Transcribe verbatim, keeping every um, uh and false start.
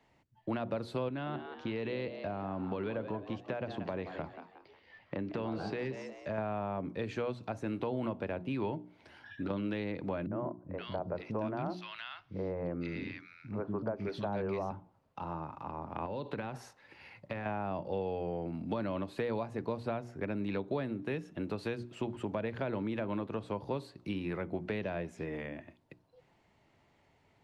Una persona quiere um, volver a conquistar a su pareja. Entonces, uh, ellos hacen todo un operativo donde, bueno, esta persona eh, resulta que salva a, a, a otras, eh, o, bueno, no sé, o hace cosas grandilocuentes. Entonces, su, su pareja lo mira con otros ojos y recupera ese...